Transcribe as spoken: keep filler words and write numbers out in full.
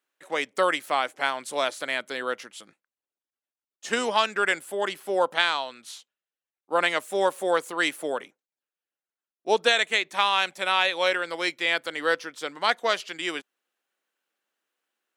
weighed thirty-five pounds less than Anthony Richardson. two hundred forty-four pounds, running a four four three forty. We'll dedicate time tonight, later in the week, to Anthony Richardson. But my question to you is,